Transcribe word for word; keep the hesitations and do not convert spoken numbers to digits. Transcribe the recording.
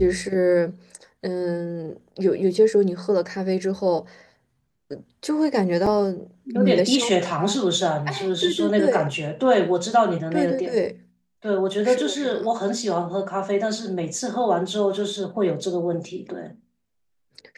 就是，嗯，有有些时候你喝了咖啡之后，呃就会感觉到有点低你的消血糖是不是啊？你是不哎，对是说那个感对对觉？对，我知道你的那对个点。对对，对，我觉得是的，是就是我的，很喜欢喝咖啡，但是每次喝完之后就是会有这个问题。对，